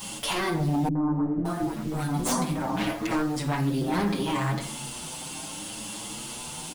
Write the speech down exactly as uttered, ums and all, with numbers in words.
Can you know when one one one is on it all that Jones, Raggedy Andy had?